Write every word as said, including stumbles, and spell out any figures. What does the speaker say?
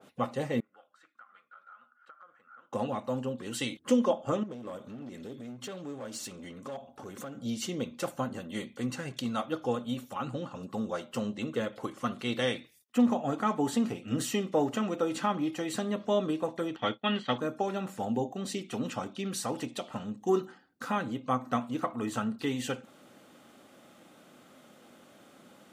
或者係黃色革命等等。習近平喺講話當中表示，中國喺未來五年裏面將會為成員國培訓二千名執法人員，並且係建立一個以反恐行動為重點嘅培訓基地。中國外交部星期五宣布，將會對參與最新一波美國對台軍售嘅波音防務公司總裁兼首席執行官卡爾伯特以及雷神技術